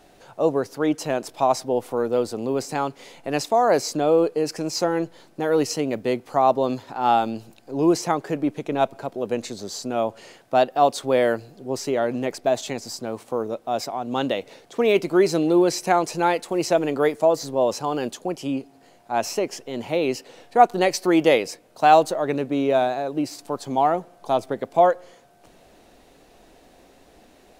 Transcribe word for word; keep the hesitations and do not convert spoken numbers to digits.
Over three tenths possible for those in Lewistown. And as far as snow is concerned, not really seeing a big problem. Um, Lewistown could be picking up a couple of inches of snow, but elsewhere we'll see our next best chance of snow for the, us on Monday. twenty-eight degrees in Lewistown tonight, twenty-seven in Great Falls as well as Helena, and twenty-six in Hayes. Throughout the next three days, clouds are going to be, uh, at least for tomorrow, clouds break apart.